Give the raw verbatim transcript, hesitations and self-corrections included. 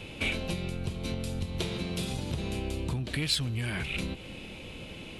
¿Con qué soñar?